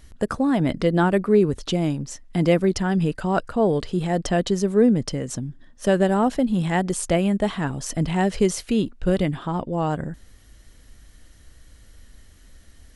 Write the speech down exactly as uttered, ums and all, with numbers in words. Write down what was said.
The climate did not agree with James, and every time he caught cold he had touches of rheumatism, so that often he had to stay in the house and have his feet put in hot water.